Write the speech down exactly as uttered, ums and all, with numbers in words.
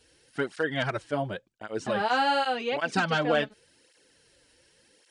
f- figuring out how to film it. I was like, oh, yeah, one time I went,